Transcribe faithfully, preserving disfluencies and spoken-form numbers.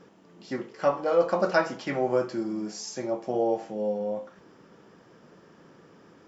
he would come a couple times he came over to Singapore for